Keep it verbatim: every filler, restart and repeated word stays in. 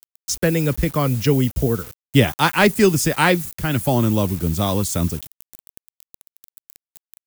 spending a pick on Joey Porter. Yeah, I, I feel the same. I've kind of fallen in love with Gonzalez. Sounds like